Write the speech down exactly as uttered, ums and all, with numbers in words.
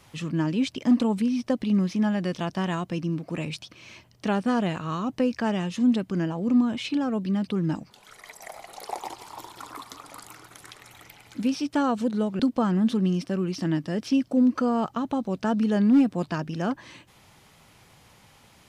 Jurnaliști într-o vizită prin uzinele de tratare a apei din București. Tratare a apei care ajunge până la urmă și la robinetul meu. Vizita a avut loc după anunțul Ministerului Sănătății cum că apa potabilă nu e potabilă